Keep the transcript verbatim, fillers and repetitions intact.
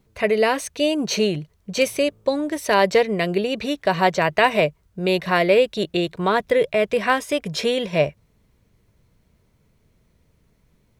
थडलास्केन झील, जिसे पुंग साजर नंगली भी कहा जाता है, मेघालय की एकमात्र ऐतिहासिक झील है।